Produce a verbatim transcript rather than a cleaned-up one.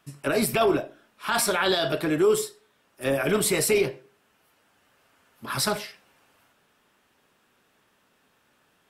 رئيس دولة حصل على بكالوريوس علوم سياسية؟ ما حصلش.